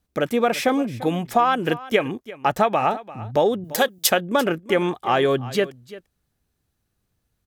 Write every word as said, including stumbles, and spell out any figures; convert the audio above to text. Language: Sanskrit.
प्रतिवर्षं गुम्फानृत्यम् अथवा बौद्धछद्मनृत्यम् आयोज्यते।